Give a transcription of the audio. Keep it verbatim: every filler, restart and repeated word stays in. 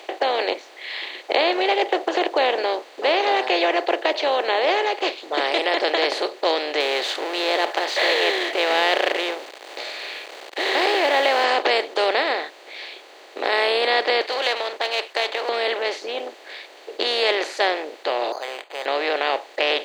Eh, mira que te puso el cuerno, déjala que llore por cachona, déjala que... Imagínate donde eso, donde eso hubiera pasado en este barrio. Ay, ahora le vas a perdonar. Imagínate tú, le montan el cacho con el vecino y el santo, el que no vio nada, pecho.